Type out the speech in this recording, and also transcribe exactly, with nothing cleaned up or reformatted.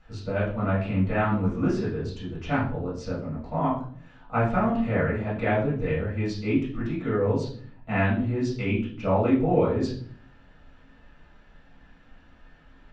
that when I came down with Lycidas to the chapel at seven o'clock, I found Harry had gathered there his eight pretty girls and his eight jolly boys,